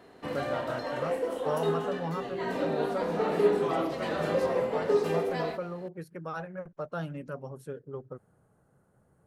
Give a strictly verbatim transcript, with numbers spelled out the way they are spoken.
ज़्यादा अच्छा और मतलब वहाँ पे लोकल लोगों को इसके बारे में पता ही नहीं था, बहुत से लोकल